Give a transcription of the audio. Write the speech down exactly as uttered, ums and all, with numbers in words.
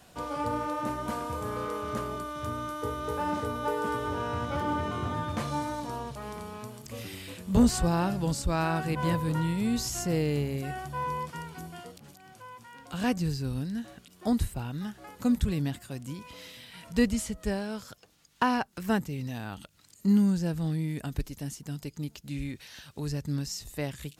Bonsoir, bonsoir et bienvenue, c'est Radio Zone, Ondes Femmes, comme tous les mercredis, de dix-sept heures à vingt et une heures. Nous avons eu un petit incident technique dû aux atmosphériques